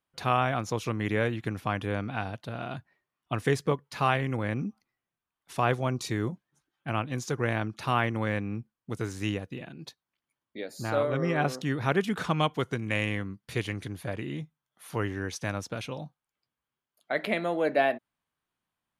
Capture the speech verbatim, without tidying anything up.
Ty on social media, you can find him at uh, on Facebook, Ty Nguyen five one two, and on Instagram, Ty Nguyen with a Z at the end. Yes. Now, sir. Let me ask you, how did you come up with the name Pigeon Confetti for your stand-up special? I came up with that